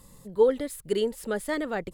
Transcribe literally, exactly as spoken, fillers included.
Golders green శ్మశానవాటిక